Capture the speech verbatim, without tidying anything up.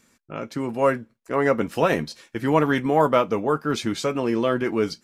uh, to avoid going up in flames. If you want to read more about the workers who suddenly learned it was